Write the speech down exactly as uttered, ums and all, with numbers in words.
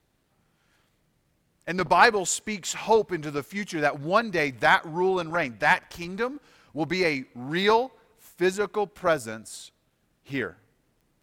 And the Bible speaks hope into the future that one day that rule and reign, that kingdom, will be a real physical presence here.